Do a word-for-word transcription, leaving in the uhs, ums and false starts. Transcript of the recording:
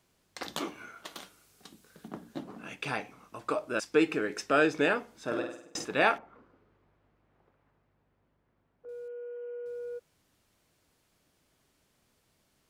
Okay, I've got the speaker exposed now, so let's test it out.